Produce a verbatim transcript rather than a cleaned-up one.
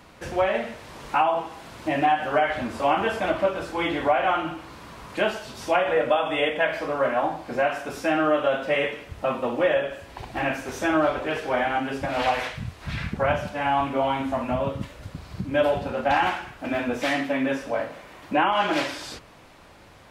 this way, out in that direction. So I'm just going to put the squeegee right on, just slightly above the apex of the rail, because that's the center of the tape of the width, and it's the center of it this way, and I'm just going to like press down going from no middle to the back, and then the same thing this way. Now I'm going to